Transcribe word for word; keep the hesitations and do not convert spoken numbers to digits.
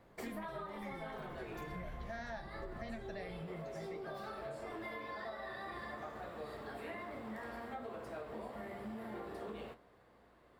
คือแค่ให้นักแสดงยืนใช้ไปก่อน